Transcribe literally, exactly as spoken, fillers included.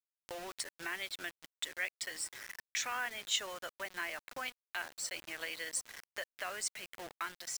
boards of management and directors try and ensure that when they appoint uh, senior leaders, that those people understand